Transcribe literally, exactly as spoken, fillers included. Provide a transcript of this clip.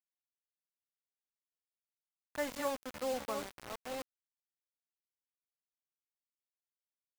Козел ты долбаный.